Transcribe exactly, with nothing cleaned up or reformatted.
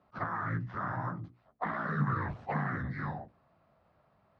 Time down. I will find you.